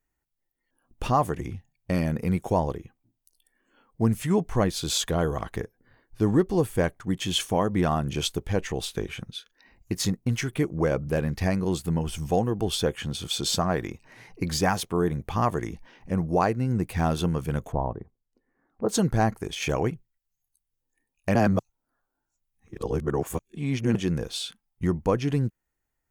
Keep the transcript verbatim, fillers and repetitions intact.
Poverty and inequality. When fuel prices skyrocket, the ripple effect reaches far beyond just the petrol stations. It's an intricate web that entangles the most vulnerable sections of society, exacerbating poverty and widening the chasm of inequality. Let's unpack this, shall we? And I'm in this. You're budgeting